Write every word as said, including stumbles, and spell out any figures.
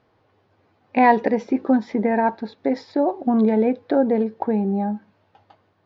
È altresì considerato spesso un dialetto del Quenya.